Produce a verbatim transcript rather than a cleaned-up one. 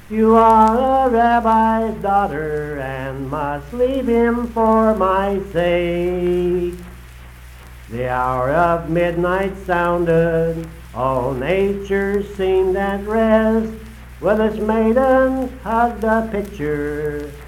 You are a rabbi's daughter and must leave him for my sake. The hour of midnight sounded, all nature seemed at rest, where this maiden hugged a picture